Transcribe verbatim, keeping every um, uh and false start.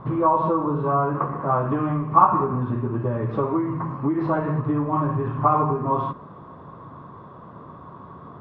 He also was uh, uh, doing popular music of the day, so we, we decided to do one of his probably most